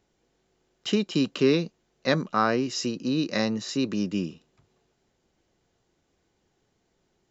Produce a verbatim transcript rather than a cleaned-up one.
T T K, M I C E and C B D.